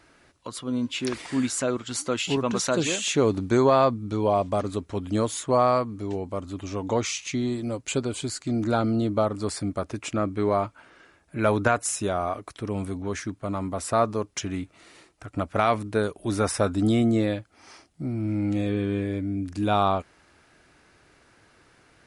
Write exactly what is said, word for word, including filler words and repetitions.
odsłonięcie kuli z całej uroczystości w ambasadzie? Uroczystość się odbyła, była bardzo podniosła, było bardzo dużo gości. No, przede wszystkim dla mnie bardzo sympatyczna była laudacja, którą wygłosił pan ambasador, czyli tak naprawdę uzasadnienie yy, dla